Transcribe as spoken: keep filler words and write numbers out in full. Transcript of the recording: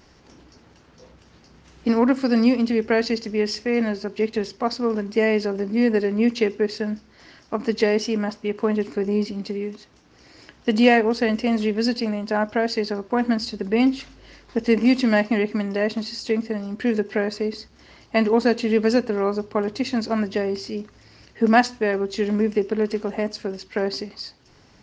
In order for the new interview process to be as fair and as objective as possible, the D A is of the view that a new chairperson of the J S E must be appointed for these interviews. The D A also intends revisiting the entire process of appointments to the bench with a view to making recommendations to strengthen and improve the process, and also to revisit the roles of politicians on the J S E, who must be able to remove their political hats for this process.